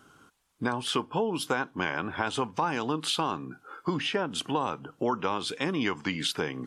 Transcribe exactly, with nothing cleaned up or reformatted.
Now suppose that man has a violent son, who sheds blood, or does any of these things,